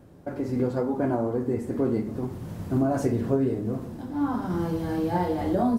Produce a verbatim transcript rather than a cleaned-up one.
Que si los hago ganadores de este proyecto, no me van a seguir jodiendo. Ay, ay, ay, Alonso.